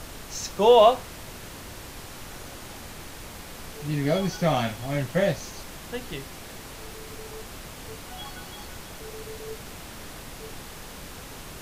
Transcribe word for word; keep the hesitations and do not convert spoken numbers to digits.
Score. You did go this time. I'm impressed. Thank you.